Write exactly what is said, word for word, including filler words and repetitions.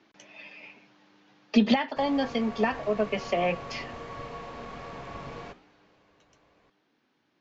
Die Blattränder sind glatt oder gesägt.